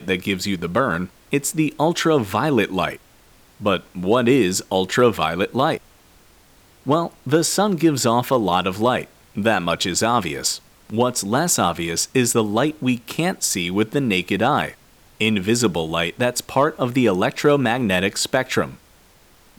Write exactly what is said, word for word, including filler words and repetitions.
that gives you the burn, it's the ultraviolet light. But what is ultraviolet light? Well, the sun gives off a lot of light. That much is obvious. What's less obvious is the light we can't see with the naked eye. Invisible light that's part of the electromagnetic spectrum.